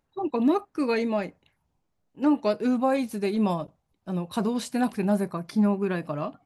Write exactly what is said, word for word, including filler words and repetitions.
なんか Mac が今、なんか UberEats で今、あの稼働してなくて、なぜか昨日ぐらいから。